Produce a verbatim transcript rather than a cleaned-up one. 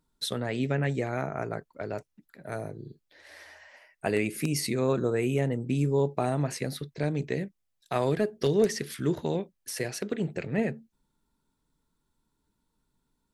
personas iban allá a la- a la- al, al edificio, lo veían en vivo, pam, hacían sus trámites. Ahora todo ese flujo se hace por internet.